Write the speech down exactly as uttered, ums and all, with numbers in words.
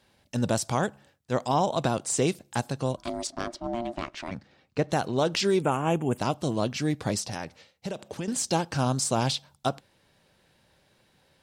And the best part? They're all about safe, ethical, and responsible manufacturing. Get that luxury vibe without the luxury price tag. Hit up quince.com slash up.